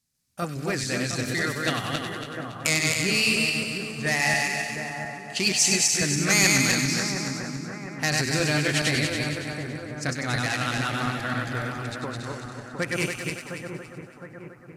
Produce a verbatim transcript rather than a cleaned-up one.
of wisdom is the fear of God, and he that keeps his commandments has a good understanding. Something like that. I'm not, I'm not, I'm not, I'm not, I'm not, I'm not, but